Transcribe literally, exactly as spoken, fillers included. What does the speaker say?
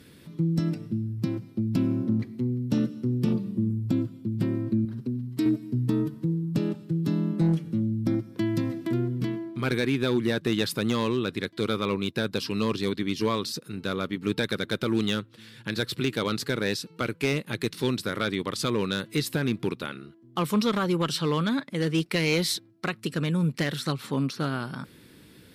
Margarida Ullate i Estanyol, la directora de la Unitat de Sonors i Audiovisuals de la Biblioteca de Catalunya, ens explica abans que res per què aquest fons de Ràdio Barcelona és tan important. El fons de Ràdio Barcelona he de dir que és pràcticament un terç del fons de,